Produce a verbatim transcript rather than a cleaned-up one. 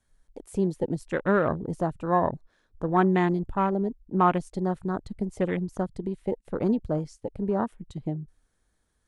It seems that Mister Earl is, after all, the one man in Parliament modest enough not to consider himself to be fit for any place that can be offered to him.